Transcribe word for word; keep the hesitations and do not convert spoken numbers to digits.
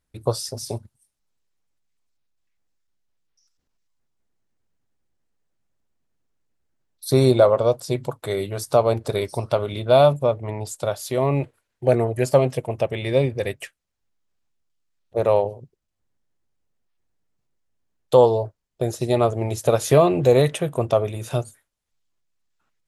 y cosas así. Sí, la verdad sí, porque yo estaba entre contabilidad, administración, bueno, yo estaba entre contabilidad y derecho, pero todo, te enseñan administración, derecho y contabilidad.